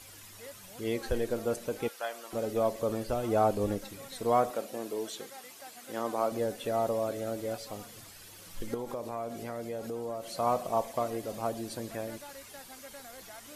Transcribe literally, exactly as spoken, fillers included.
ये एक से लेकर दस तक के प्राइम नंबर है जो आपको हमेशा याद होने चाहिए। शुरुआत करते हैं दो से। यहाँ भाग गया चार बार, यहाँ गया सात, फिर दो का भाग यहाँ गया दो बार। सात आपका एक अभाज्य संख्या है।